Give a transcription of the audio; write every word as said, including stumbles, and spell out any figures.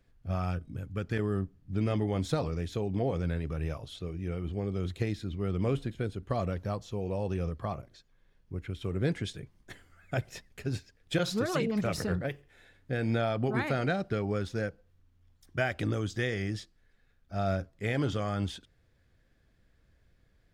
Uh, but they were the number one seller. They sold more than anybody else. So, you know, it was one of those cases where the most expensive product outsold all the other products, which was sort of interesting, right? Because just the really seat cover, right? And uh, what right. we found out, though, was that back in those days, uh, Amazon's